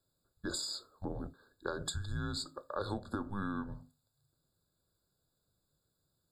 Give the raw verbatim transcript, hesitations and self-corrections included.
Yes, moment. Yeah, in two years, I hope that we're